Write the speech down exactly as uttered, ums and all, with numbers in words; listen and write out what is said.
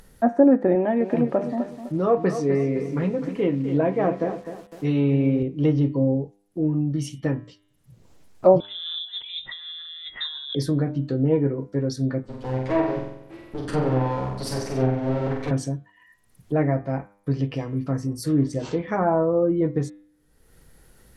Hasta el veterinario, ¿qué le pasó? No, pues eh, imagínate que la gata eh, le llegó un visitante. Oh, Es un gatito negro, pero es un gatito. Y como tú sabes que la casa, la gata pues le queda muy fácil subirse al tejado y empezar